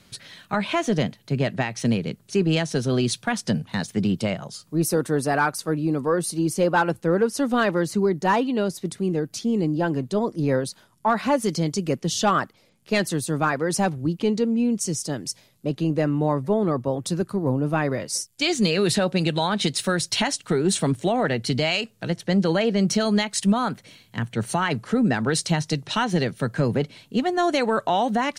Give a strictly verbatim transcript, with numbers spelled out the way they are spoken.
are hesitant to get vaccinated. CBS's Elise Preston has the details. Researchers at Oxford University say about a third of survivors who were diagnosed between their teen and young adult years are hesitant to get the shot. Cancer survivors have weakened immune systems, making them more vulnerable to the coronavirus. Disney was hoping to launch its first test cruise from Florida today, but it's been delayed until next month after five crew members tested positive for COVID, even though they were all vaccinated.